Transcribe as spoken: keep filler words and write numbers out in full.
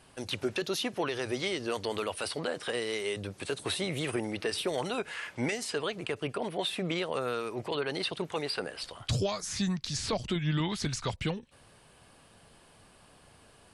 Un petit peu peut-être aussi pour les réveiller dans, dans leur façon d'être et de peut-être aussi vivre une mutation en eux. Mais c'est vrai que les Capricornes vont subir euh, au cours de l'année, surtout le premier semestre. Trois signes qui sortent du lot, c'est le Scorpion.